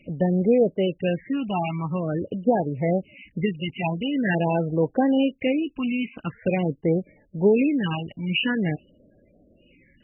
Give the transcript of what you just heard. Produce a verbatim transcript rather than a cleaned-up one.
ਦੰਗੇ ਅਤੇ ਕਰਫਿਊ ਦਾ ਮਾਹੌਲ ਜਾਰੀ ਹੈ, ਜਿਸ ਦੇ ਚੱਲਦੇ ਨਾਰਾਜ਼ ਲੋਕਾਂ ਨੇ ਕਈ ਪੁਲਿਸ ਅਫਸਰਾਂ ਉੱਤੇ ਗੋਲੀ ਨਾਲ ਨਿਸ਼ਾਨਾ